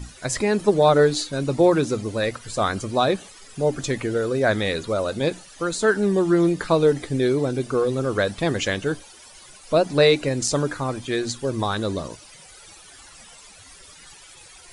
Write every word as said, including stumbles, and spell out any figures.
I scanned the waters and the borders of the lake for signs of life, more particularly, I may as well admit, for a certain maroon-colored canoe and a girl in a red tam-o'-shanter, but lake and summer cottages were mine alone.